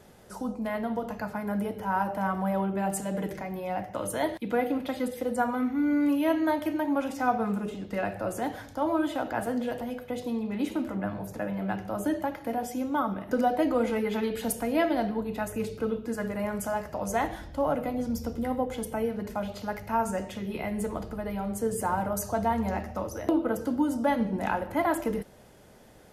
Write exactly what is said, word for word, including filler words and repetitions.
Schudnę, no bo taka fajna dieta, ta moja ulubiona celebrytka nie je laktozy. I po jakimś czasie stwierdzamy, hmm, jednak, jednak może chciałabym wrócić do tej laktozy. To może się okazać, że tak jak wcześniej nie mieliśmy problemów z trawieniem laktozy, tak teraz je mamy. To dlatego, że jeżeli przestajemy na długi czas jeść produkty zawierające laktozę, to organizm stopniowo przestaje wytwarzać laktazę, czyli enzym odpowiadający za rozkładanie laktozy. To po prostu był zbędny, ale teraz, kiedy